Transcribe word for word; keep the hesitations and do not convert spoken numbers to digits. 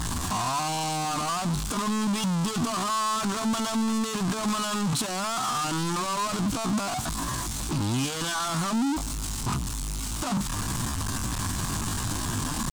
रात्रं विद्युतः आगमनं निर्गमनं च अन्वर्तत येनाहं